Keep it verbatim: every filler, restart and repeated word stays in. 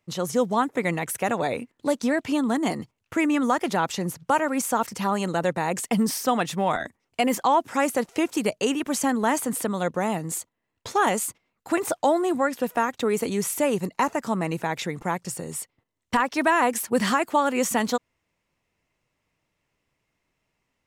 essentials you'll want for your next getaway, like European linen, premium luggage options, buttery soft Italian leather bags, and so much more. And is all priced at fifty to eighty percent less than similar brands. Plus, Quince only works with factories that use safe and ethical manufacturing practices. Pack your bags with high-quality essentials.